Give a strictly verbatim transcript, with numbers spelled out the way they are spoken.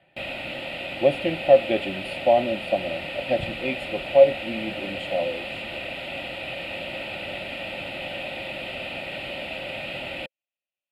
Western carp gudgeons spawn in summer, attaching eggs to aquatic weed in the shallows.